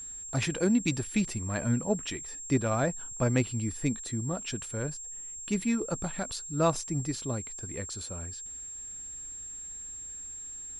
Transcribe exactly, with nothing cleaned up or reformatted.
I should only be defeating my own object, did I, by making you think too much at first, give you a perhaps lasting dislike to the exercise.